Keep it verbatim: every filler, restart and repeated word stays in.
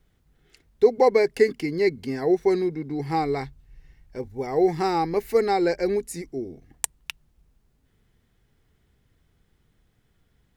Togbɔ be keŋke nye gɛawo ƒe nuɖuɖu hã la, eʋuawo hã mefena le eŋuti o.